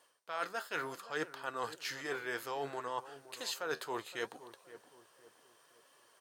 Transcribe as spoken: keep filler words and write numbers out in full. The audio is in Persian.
بردخ رودهای پناهجویی رضا و مونا کشور ترکیه بود.